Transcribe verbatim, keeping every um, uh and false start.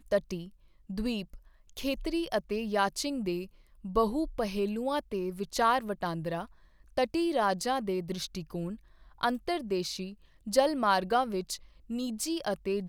ਤਟੀ, ਦ੍ਵੀਪ, ਖੇਤਰੀ ਅਤੇ ਯਾਚਿੰਗ ਦੇ ਬਹੁ ਪਹਿਲੂਆਂ ਤੇ ਵਿਚਾਰ ਵਟਾਂਦਰਾ, ਤਟੀ ਰਾਜਾਂ ਦੇ ਦ੍ਰਿਸ਼ਟੀਕੋਣ, ਅੰਤਰਦੇਸ਼ੀ ਜਲਮਾਰਗਾਂ ਵਿੱਚ ਨਿੱਜੀ ਅਤੇ